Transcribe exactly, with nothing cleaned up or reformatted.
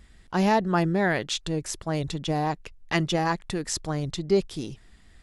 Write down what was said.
I had my marriage to explain to Jack, and Jack to explain to Dickie.